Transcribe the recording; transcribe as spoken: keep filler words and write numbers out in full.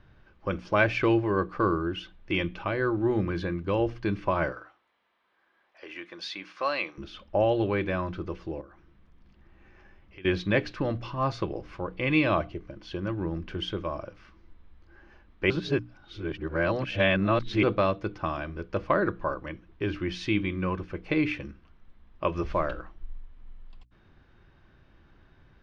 When flashover occurs, the entire room is engulfed in fire. As you can see, flames all the way down to the floor. It is next to impossible for any occupants in the room to survive. Basically, cannot see about the time that the fire department is receiving notification of the fire.